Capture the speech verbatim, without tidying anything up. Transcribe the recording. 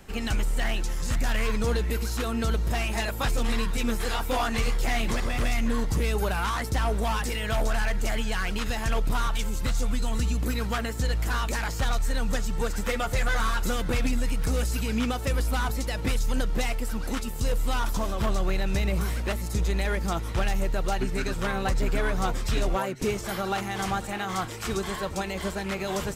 and I'm insane. Just gotta ignore the bitch cause she don't know the pain. Had to fight so many demons that I far a nigga came. Brand new crib with a high style watch. Did it all without a daddy, I ain't even had no pop. If you snitchin', we gon' leave you bleeding, running to the cops. Gotta shout out to them Reggie boys cause they my favorite ops. Little baby looking good, she give me my favorite slops. Hit that bitch from the back and some Gucci flip flops. Hold on, hold on, wait a minute, that's just too generic, huh? When I hit the block, these niggas running like Jay Garrett, huh? She a white bitch, sounds like Hannah Montana, huh? She was disappointed cause a nigga was a